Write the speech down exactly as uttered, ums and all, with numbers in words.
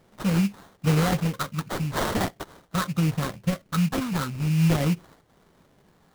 two, the level at which you set that data and bingo, you know